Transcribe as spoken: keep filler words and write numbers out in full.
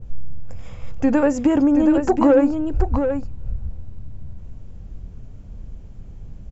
Ты давай, Сбер, меня не пугай, меня не пугай.